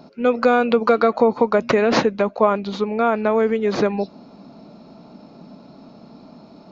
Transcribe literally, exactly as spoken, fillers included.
n ubwandu bw agakoko gatera sida kwanduza umwana we binyuze mu